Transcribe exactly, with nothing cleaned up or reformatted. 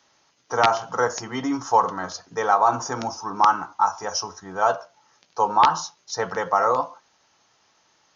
Tras recibir informes del avance musulmán hacia su ciudad, Tomás se preparó